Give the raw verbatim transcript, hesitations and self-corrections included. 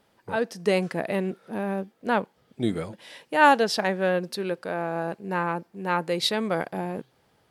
ja. uit te denken. En uh, nou... Nu wel. Ja, daar zijn we natuurlijk uh, na, na december... Uh,